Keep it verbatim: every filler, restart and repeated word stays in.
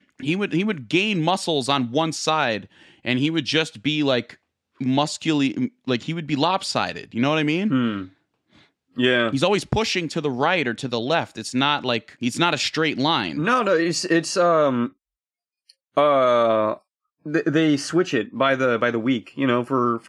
he would he would gain muscles on one side, and he would just be like muscularly, like he would be lopsided. You know what I mean? Hmm. Yeah. He's always pushing to the right or to the left. It's not like it's not a straight line. No, no, it's it's um uh they, they switch it by the by the week, you know, for